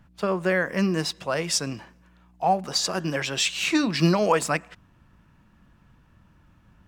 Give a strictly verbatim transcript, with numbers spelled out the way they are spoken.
So they're in this place, and all of a sudden there's this huge noise, like